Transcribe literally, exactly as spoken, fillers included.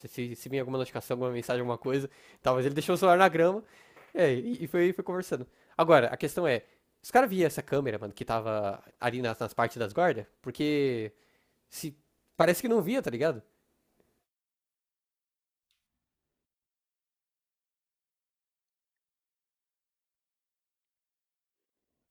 se, se vinha alguma notificação, alguma mensagem, alguma coisa, tal, mas ele deixou o celular na grama, é, e, e foi, foi conversando. Agora, a questão é, os caras viam essa câmera, mano, que tava ali nas, nas partes das guardas, porque se, parece que não via, tá ligado?